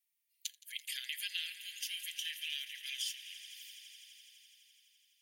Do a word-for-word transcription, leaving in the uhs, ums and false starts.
Fi'n cael ei fyna, bob tro fi'n trefo lawr i Welsh.